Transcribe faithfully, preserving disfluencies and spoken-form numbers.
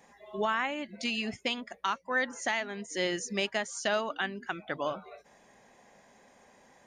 Why do you think awkward silences make us so uncomfortable?